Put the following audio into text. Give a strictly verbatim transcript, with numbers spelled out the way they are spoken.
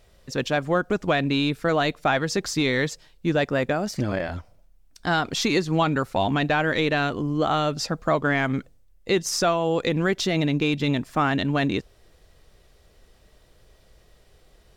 which I've worked with Wendy for like five or six years. You like Legos? Oh, yeah. Um, she is wonderful. My daughter, Ada, loves her program. It's so enriching and engaging and fun. And Wendy is